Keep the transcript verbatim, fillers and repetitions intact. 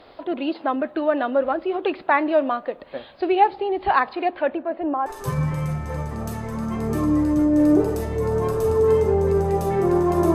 To reach number two or number one, so you have to expand your market. Okay. So we have seen it's actually a thirty percent market.